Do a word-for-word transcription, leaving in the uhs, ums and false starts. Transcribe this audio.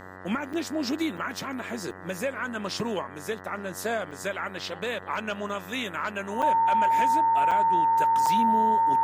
وما عدناش موجودين، ما عادش عندنا حزب، مازال عندنا مشروع، مازالت عندنا نساء، مازال عندنا شباب، عندنا منظمين، عندنا نواب. اما الحزب ارادوا تقزيمه